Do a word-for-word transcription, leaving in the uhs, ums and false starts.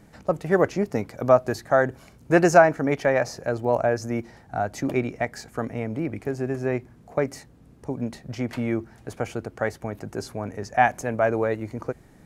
I'd love to hear what you think about this card, the design from H I S as well as the uh, two eighty X from A M D, because it is a quite potent G P U, especially at the price point that this one is at. And by the way, you can click